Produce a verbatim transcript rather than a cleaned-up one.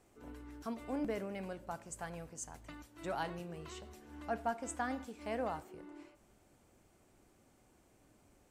हम उन बैरून मुल्क पाकिस्तानियों के साथ हैं जो आलमी मईशत और पाकिस्तान की खैर व आफियत